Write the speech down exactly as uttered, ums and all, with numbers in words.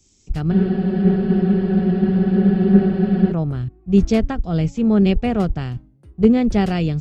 Kamen Roma dicetak oleh Simone Perrotta dengan cara yang